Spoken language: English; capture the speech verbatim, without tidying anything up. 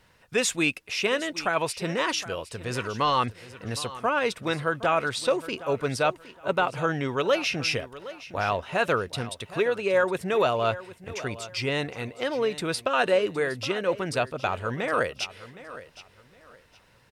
This week, Shannon travels to Nashville to visit her mom and is surprised when her daughter Sophie opens up about her new relationship, while Heather attempts to clear the air with Noella and treats Jen and Emily to a spa day where Jen opens up about her marriage.